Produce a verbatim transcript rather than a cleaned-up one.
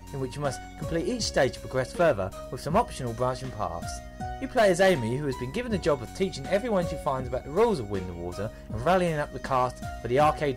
in which you must complete each stage to progress further, with some optional branching paths. You play as Amy, who has been given the job of teaching everyone she finds about the rules of Wind and Water and rallying up the cast for the arcade